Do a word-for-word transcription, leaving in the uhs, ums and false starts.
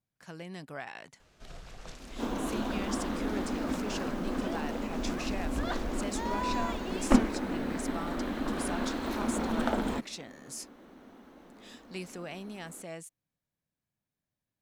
Kaliningrad. Senior security official Nikolai Patrushev says Russia will certainly respond to such hostile actions. Lithuania says